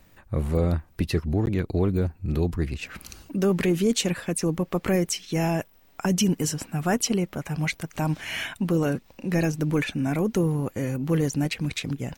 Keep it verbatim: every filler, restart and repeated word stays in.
в Петербурге. Ольга, добрый вечер. Добрый вечер. Хотела бы поправить, я один из основателей, потому что там было гораздо больше народу, более значимых, чем я.